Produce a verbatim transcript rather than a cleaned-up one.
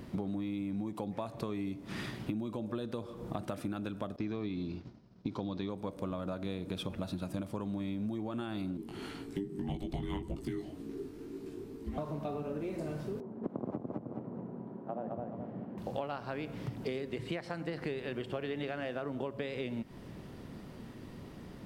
pues muy, muy compacto y, y muy completo hasta el final del partido y, y como te digo, pues, pues la verdad que, que eso, las sensaciones fueron muy, muy buenas. En sí, la totalidad del partido. ¿Vamos con Pablo Rodríguez en el sur? Ah, vale, vale, vale. Hola Javi, eh, decías antes que el vestuario tiene ganas de dar un golpe en...